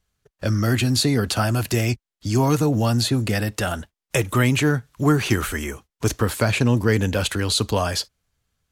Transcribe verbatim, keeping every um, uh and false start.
Emergency or time of day, you're the ones who get it done. At Grainger, we're here for you with professional-grade industrial supplies.